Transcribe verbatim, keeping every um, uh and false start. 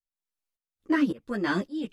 那也不能一